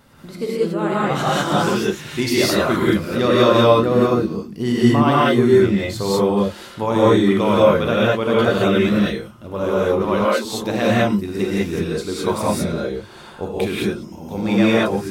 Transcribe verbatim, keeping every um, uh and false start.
Du ska inte börja. Det är så jävla sjukt. Jag, jag, jag, jag, I maj och juni så var jag ju i Bulgarien. Det var det jag inne ju. Jag var där och åkte hem till slutkostnaden där ju. Och kom med och